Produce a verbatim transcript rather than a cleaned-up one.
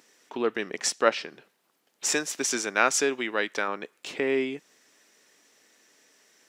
equilibrium expression. Since this is an acid, we write down K